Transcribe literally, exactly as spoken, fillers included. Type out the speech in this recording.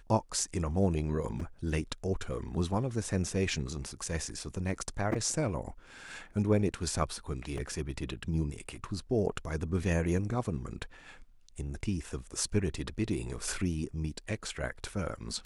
Ox in a Morning Room, Late Autumn, was one of the sensations and successes of the next Paris Salon, and when it was subsequently exhibited at Munich, it was bought by the Bavarian government, in the teeth of the spirited bidding of three meat extract firms.